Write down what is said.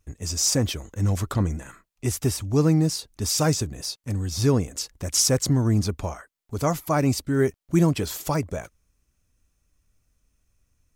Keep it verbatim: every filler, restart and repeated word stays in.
is essential in overcoming them. It's this willingness, decisiveness, and resilience that sets Marines apart. With our fighting spirit, we don't just fight battles.